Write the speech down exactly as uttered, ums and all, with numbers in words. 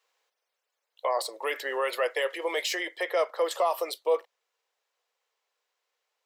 Awesome. Great three words right there. People, make sure you pick up Coach Coughlin's book.